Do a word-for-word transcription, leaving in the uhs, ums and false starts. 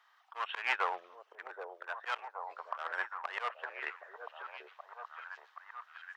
conseguido una operación incomparablemente mayor,